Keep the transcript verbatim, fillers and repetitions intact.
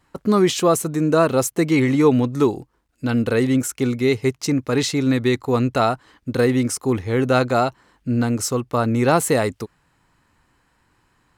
ಆತ್ಮವಿಶ್ವಾಸದಿಂದ ರಸ್ತೆಗೆ ಇಳ್ಯೋ ಮೊದ್ಲು ನನ್ ಡ್ರೈವಿಂಗ್ ಸ್ಕಿಲ್ಗೆ ಹೆಚ್ಚಿನ್ ಪರಿಶೀಲ್ನೆ ಬೇಕು ಅಂತ ಡ್ರೈವಿಂಗ್ ಸ್ಕೂಲ್ ಹೇಳ್ದಾಗ ನಂಗ್ ಸ್ವಲ್ಪ ನಿರಾಸೆ ಆಯ್ತು.